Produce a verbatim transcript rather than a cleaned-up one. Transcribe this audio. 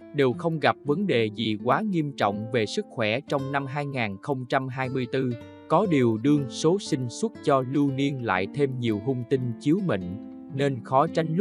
đều không gặp vấn đề gì quá nghiêm trọng về sức khỏe trong năm hai nghìn không trăm hai mươi tư. Có điều đương số sinh xuất cho lưu niên lại thêm nhiều hung tinh chiếu mệnh, nên khó tránh lúc